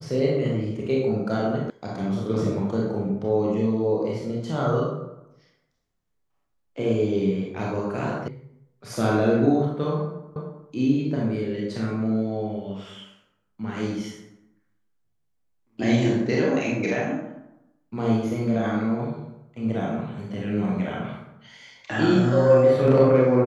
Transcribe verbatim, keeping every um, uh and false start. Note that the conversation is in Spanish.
sé, me dijiste que con carne. Acá nosotros hacemos que con pollo esmechado, eh, aguacate, sal al gusto y también le echamos maíz. ¿Maíz Y entero en grano? maíz en grano, en grano, entero no en grano. Y todo eso lo Ah, revolvemos